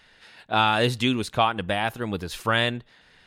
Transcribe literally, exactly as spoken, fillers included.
Uh, this dude was caught in a bathroom with his friend.